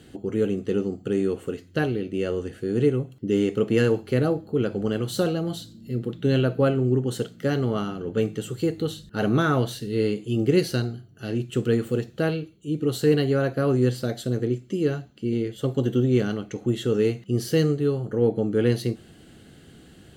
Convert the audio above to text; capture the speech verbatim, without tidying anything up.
ocurrió al interior de un predio forestal el día dos de febrero, de propiedad de Bosque Arauco, en la comuna de Los Álamos, en oportunidad en la cual un grupo cercano a los veinte sujetos armados eh, ingresan a dicho predio forestal y proceden a llevar a cabo diversas acciones delictivas que son constitutivas a nuestro juicio de incendio, robo con violencia.